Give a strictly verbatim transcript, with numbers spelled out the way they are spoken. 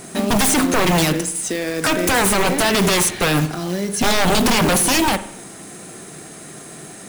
До сих пор нет. Как-то залатали ДСП. Но внутри бассейна